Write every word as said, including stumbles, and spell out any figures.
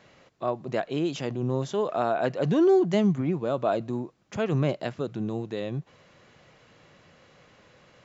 uh their age I don't know so uh I I don't know them really well but I do try to make an effort to know them